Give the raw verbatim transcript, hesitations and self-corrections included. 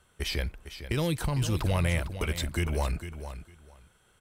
It only comes with one amp, but it's a good one.